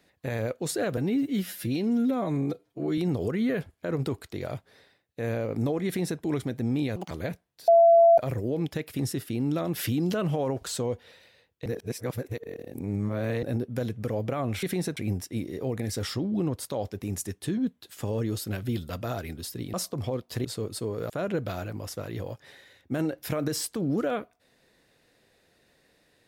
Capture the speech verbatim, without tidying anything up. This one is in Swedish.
Eh, och så även i, i Finland och i Norge är de duktiga. Eh, Norge finns ett bolag som heter Metalet. Aromtech finns i Finland. Finland har också en, en väldigt bra bransch. Det finns en organisation och ett statligt institut för just den här vilda bärindustrin. Fast de har tre så, så färre bär än vad Sverige har. Men från det stora